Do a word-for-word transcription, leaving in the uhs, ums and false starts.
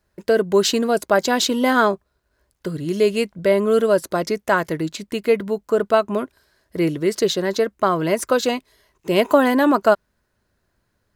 तर बशीन वचपाचें आशिल्लें हांव, तरी लेगीत बेंगळूर वचपाची तांतडीची तिकेट बूक करपाक म्हूण रेल्वे स्टेशनाचेर पावलेंच कशें तें कळेंना म्हाका.